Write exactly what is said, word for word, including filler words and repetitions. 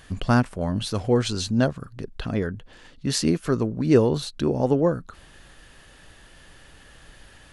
platforms, the horses never get tired. You see, for the wheels do all the work.